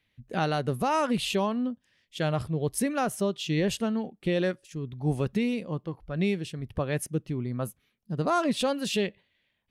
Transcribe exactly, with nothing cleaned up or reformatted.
על הדבר הראשון שאנחנו רוצים לעשות, שיש לנו כלב שהוא תגובתי או תוקפני ושמתפרץ בטיולים. אז הדבר הראשון זה